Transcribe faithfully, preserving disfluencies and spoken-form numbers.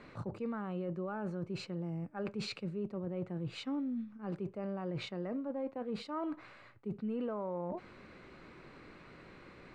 החוקים הידועה הזאת של אל תשכבי איתו בדייט הראשון, אל תיתן לה לשלם בדייט הראשון, תתני לו